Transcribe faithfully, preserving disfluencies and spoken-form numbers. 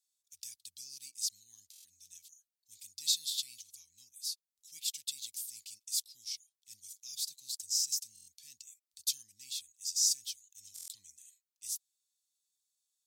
Adaptability is more important than ever. When conditions change without notice, quick strategic thinking is crucial, and with obstacles consistently impending, determination is essential in overcoming them. It's